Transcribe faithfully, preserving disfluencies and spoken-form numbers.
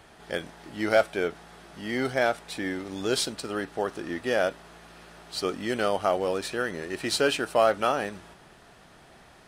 And you have to you have to listen to the report that you get so that you know how well he's hearing you. If he says you're five nine,